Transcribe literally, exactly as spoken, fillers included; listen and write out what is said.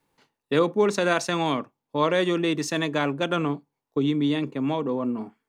Léopold Sédar Senghor horejo leydi Sénégal gadano ko yimiyanke mawɗo wonno